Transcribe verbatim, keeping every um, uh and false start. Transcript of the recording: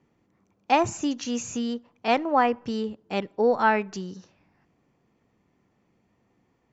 S C G C N Y P and O R D